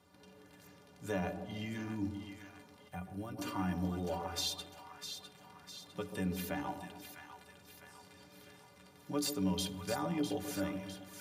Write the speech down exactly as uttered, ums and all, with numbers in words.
that you at one time lost, but then found. What's the most valuable thing